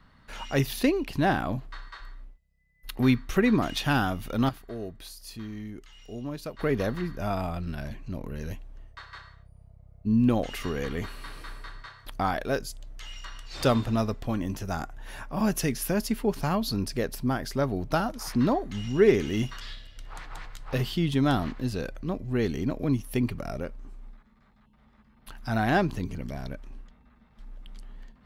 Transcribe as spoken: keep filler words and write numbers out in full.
I think now we pretty much have enough orbs to almost upgrade every... Ah, no, not really. Not really. Alright, let's dump another point into that. Oh, it takes thirty-four thousand to get to max level. That's not really a huge amount, is it? Not really, not when you think about it. And I am thinking about it.